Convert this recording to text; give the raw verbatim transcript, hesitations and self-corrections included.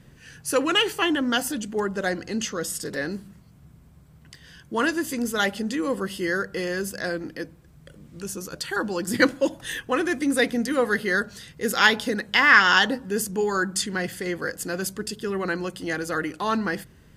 So when I find a message board that I'm interested in, one of the things that I can do over here is, and it, this is a terrible example, one of the things I can do over here is I can add this board to my favorites. Now this particular one I'm looking at is already on my